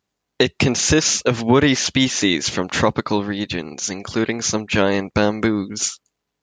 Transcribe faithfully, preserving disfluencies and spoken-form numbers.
It consists of woody species from tropical regions, including some giant bamboos.